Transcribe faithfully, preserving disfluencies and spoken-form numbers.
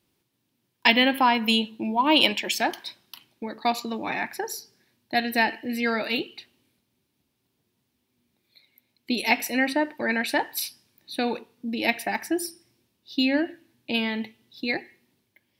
Identify the y-intercept, where it crosses the y-axis. That is at zero, eight. The x-intercept, or intercepts, so the x-axis, here and here.